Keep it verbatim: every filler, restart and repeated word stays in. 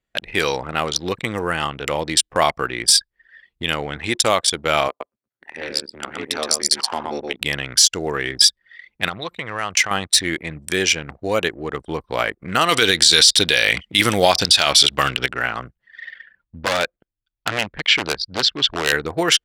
that hill and I was looking around at all these properties, you know, when he talks about his, you know, he tells these humble beginning stories, and I'm looking around trying to envision what it would have looked like. None of it exists today. Even Wathen's house is burned to the ground. But I mean, picture this. This was where the horse